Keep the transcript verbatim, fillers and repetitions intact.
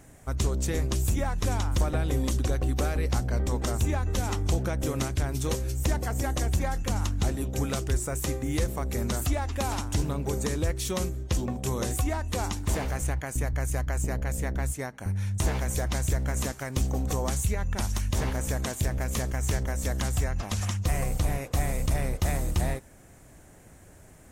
Machoche siaka falali nipiga kibare akatoka siaka hoka kiona kanjo siaka siaka siaka alikula pesa C D F akenda siaka tunangoja election tumtoe siaka siaka siaka siaka siaka siaka siaka siaka siaka siaka siaka siaka ni kumtoa siaka siaka siaka siaka siaka siaka siaka siaka eh eh eh eh eh